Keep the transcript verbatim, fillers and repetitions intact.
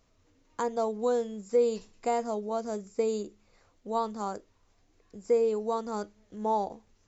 And when they get what they want, they want more.